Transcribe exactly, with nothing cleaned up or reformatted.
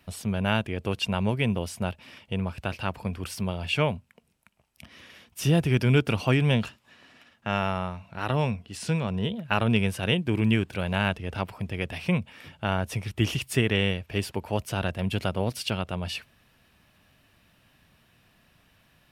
Асан байна. Тэгээд дуучин намуугийн дууснаар энэ магтаал та бүхэнд хүрсэн байгаа шүү. За тэгээд өнөөдөр two thousand nineteen оны eleven сарын дөрөвний өдөр байна. Тэгээд та бүхэнтэйгээ дахин цэнхэр дэлгэцээрээ Facebook хуудасаараа дамжуулаад уулзж байгаадаа маш